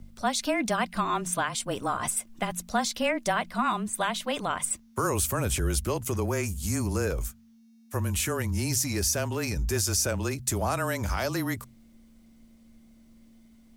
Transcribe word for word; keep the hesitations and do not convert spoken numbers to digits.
plushcare.com slash weight loss. That's plushcare.com slash weight loss. Burrow's furniture is built for the way you live. From ensuring easy assembly and disassembly to honoring highly required...